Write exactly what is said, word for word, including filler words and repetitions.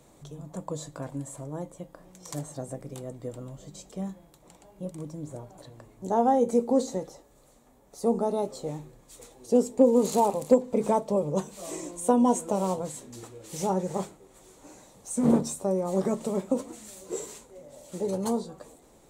Вот такой шикарный салатик. Сейчас разогрею отбивнушечки и будем завтракать. Давай иди кушать. Все горячее. Все с пылу с жару. Только приготовила. Сама старалась. Жарила. Всю ночь стояла, готовила. Бери ножик.